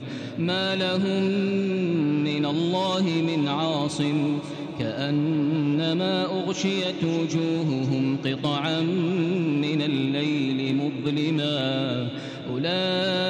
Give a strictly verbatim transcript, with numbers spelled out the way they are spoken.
ما لهم من الله من عاصم كأنما أغشيت وجوههم قطعا من الليل مظلما أولئك